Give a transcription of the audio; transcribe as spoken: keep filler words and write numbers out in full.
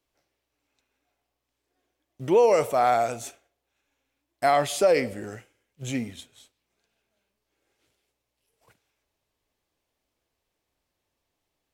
glorifies our Savior, Jesus.